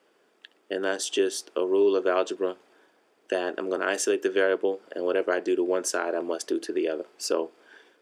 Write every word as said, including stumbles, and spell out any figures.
And that's just a rule of algebra that I'm going to isolate the variable, and whatever I do to one side, I must do to the other. So